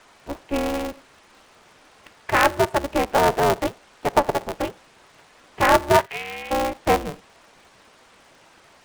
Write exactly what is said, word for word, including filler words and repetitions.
Porque casa, sabe o que ela, ela tem? Que a porta da cozinha? Casa é terreno.